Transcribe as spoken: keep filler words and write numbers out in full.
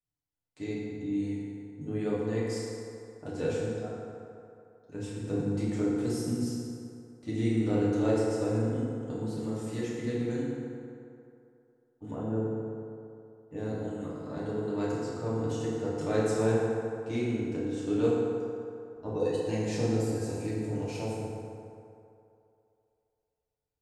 gegen die New York Knicks. Also er spielt dann, er spielt bei den Detroit Pistons. Die liegen gerade drei zu zwei hinten. Er muss immer vier Spiele gewinnen, um eine, ja, um eine Runde weiterzukommen. Es steht gerade drei zwei gegen Dennis Schröder. Aber ich denke schon, dass sie es auf jeden Fall noch schaffen.